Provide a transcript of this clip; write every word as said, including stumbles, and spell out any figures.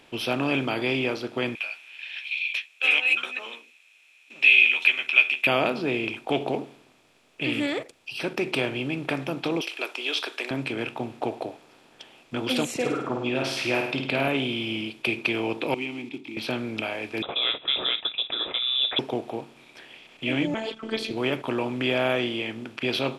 gusano del maguey, haz de cuenta. Pero de lo que me platicabas del coco, eh, uh-huh. fíjate que a mí me encantan todos los platillos que tengan que ver con coco. Me gusta mucho la comida asiática y que, que obviamente utilizan la del coco. Y yo me imagino que si voy a Colombia y empiezo